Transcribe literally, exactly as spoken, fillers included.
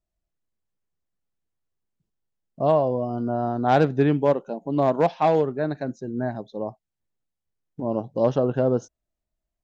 اه انا انا عارف دريم بارك، كنا هنروحها ورجعنا كنسلناها بصراحه. ما رحتهاش قبل كده بس.